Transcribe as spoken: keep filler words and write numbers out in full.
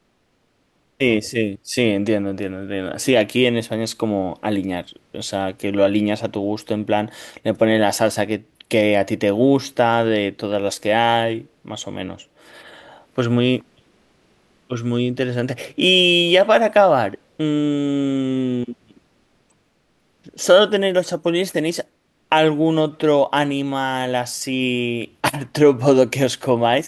Sí, sí, sí, entiendo, entiendo, entiendo. Sí, aquí en España es como aliñar, o sea, que lo aliñas a tu gusto, en plan, le pones la salsa que, que a ti te gusta, de todas las que hay, más o menos. Pues muy, pues muy interesante. Y ya para acabar, mm, ¿solo tenéis los chapulines? ¿Tenéis algún otro animal así artrópodo que os comáis?